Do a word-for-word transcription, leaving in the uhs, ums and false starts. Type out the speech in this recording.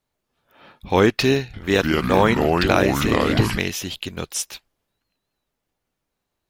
Heute werden neun Gleise regelmäßig genutzt.